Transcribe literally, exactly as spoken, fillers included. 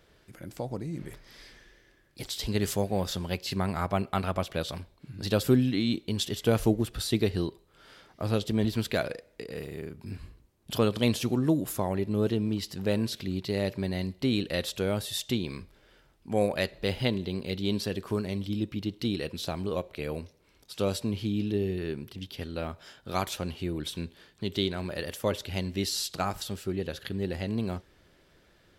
Hvordan foregår det egentlig? Jeg tænker, det foregår som rigtig mange andre arbejdspladser. Mm. Altså, der er selvfølgelig en, et større fokus på sikkerhed. Og så er det, man ligesom skal... Øh, jeg tror, det er rent psykologfagligt. Noget af det mest vanskelige, det er, at man er en del af et større system, hvor at behandling af de indsatte kun er en lille bitte del af den samlede opgave. Så der er sådan hele det, vi kalder retshåndhævelsen. Ideen om, at, at folk skal have en vis straf, som følger deres kriminelle handlinger.